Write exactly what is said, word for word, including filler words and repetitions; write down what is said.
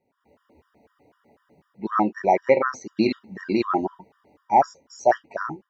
Durante la Guerra Civil del Líbano, As-Saika